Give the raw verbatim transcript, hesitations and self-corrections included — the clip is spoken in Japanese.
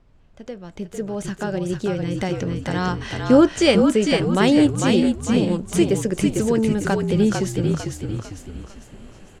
例えば鉄棒逆上がりできるようになりたいと思ったら、幼稚園着いたら毎日もう着いてすぐ鉄棒に向かって練習して練習して練習して